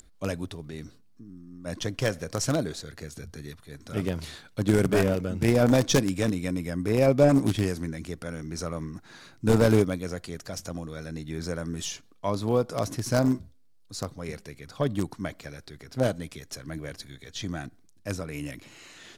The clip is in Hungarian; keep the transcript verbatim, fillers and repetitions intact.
a legutóbbi meccsen kezdett. Azt hiszem először kezdett egyébként. A, igen. A Győrben. bé el-ben. bé el meccsen, igen, igen, igen, bé el-ben, úgyhogy ez mindenképpen önbizalom növelő, meg ez a két Kastamonu elleni győzelem is az volt. Azt hiszem, a szakmai értékét hagyjuk, meg kellett őket verni, kétszer megvertük őket simán. Ez a lényeg.